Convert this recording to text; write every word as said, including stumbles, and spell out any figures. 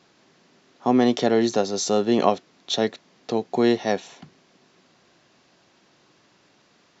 How Many Calories Does A Serving of Chai Tow Kuay Have